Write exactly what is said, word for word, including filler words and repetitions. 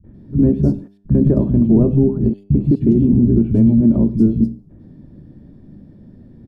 Messer könnte auch ein Rohrbruch erhebliche Schäden und Überschwemmungen auslösen.